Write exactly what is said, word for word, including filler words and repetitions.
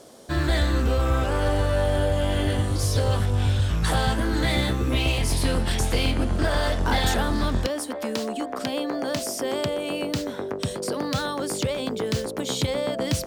I try my best with you, you claim the same. Somehow we're strangers, but share this